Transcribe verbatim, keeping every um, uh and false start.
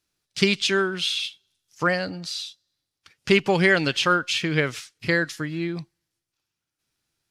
teachers, friends, people here in the church who have cared for you.